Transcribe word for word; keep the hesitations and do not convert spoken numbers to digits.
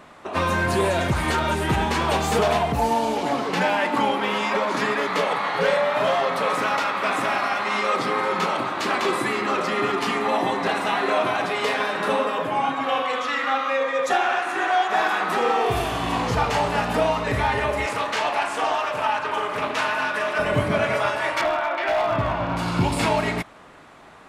나의 꿈이 이뤄지는 곳 저 사람과 사람이 이어주는 곳 자꾸 시너지를 키워 혼자 살려가지 않고 부끄럽겠지만 내게 자연스러운 구 사고나도 내가 여기서 뭐가 서로 빠져볼 것만 하면 너를 불편하게 만들 거라며 목소리